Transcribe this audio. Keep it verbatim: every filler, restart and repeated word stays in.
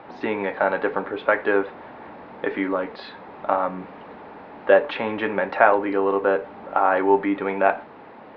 seeing a kind of different perspective, if you liked um, that change in mentality a little bit, I will be doing that.